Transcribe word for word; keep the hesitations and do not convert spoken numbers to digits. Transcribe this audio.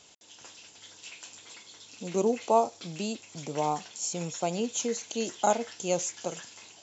группа би два симфонический оркестр